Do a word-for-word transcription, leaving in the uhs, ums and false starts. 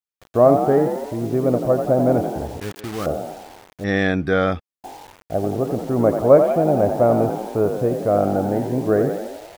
strong faith. He was even a part-time minister. Yes, he was. And uh, I was looking through my collection, and I found this uh, take on Amazing Grace.